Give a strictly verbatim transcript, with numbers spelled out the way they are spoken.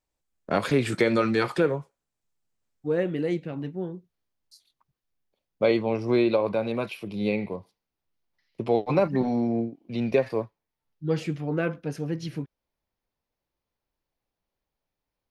Après, ils jouent quand même dans le meilleur club, hein. Ouais, mais là, ils perdent des points, hein. Bah, ils vont jouer leur dernier match, il faut qu'ils gagnent, quoi. C'est pour Naples ou l'Inter, toi? Moi, je suis pour Naples parce qu'en fait, il faut